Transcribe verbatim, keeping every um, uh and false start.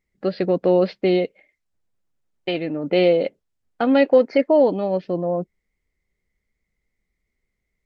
と仕事をしているので、あんまりこう地方のその